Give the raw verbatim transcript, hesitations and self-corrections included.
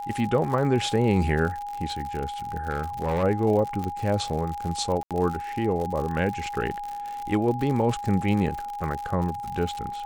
"If you don't mind their staying here," he suggested to her, "while I go up to the castle and consult Lord Ashiel about a magistrate, it will be most convenient on account of the distance."